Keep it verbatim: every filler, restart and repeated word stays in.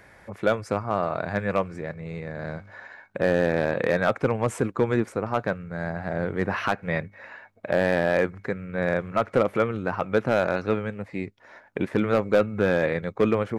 افلام بصراحه هاني رمزي يعني آه، آه، يعني اكتر ممثل كوميدي بصراحه كان آه، بيضحكني يعني. آه، يمكن آه، من اكتر الافلام اللي حبيتها غبي منه فيه. الفيلم ده بجد آه، يعني كل ما اشوف